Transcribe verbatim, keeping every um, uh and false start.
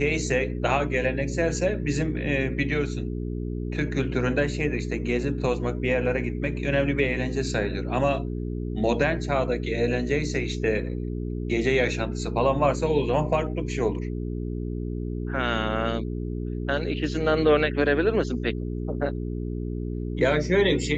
şeyse, daha gelenekselse bizim e, biliyorsun Türk kültüründe şeydir işte gezip tozmak, bir yerlere gitmek önemli bir eğlence sayılır. Ama modern çağdaki eğlence ise işte gece yaşantısı falan varsa o zaman farklı bir şey olur. Ha, sen ikisinden de örnek verebilir misin peki? Ya şöyle bir şey.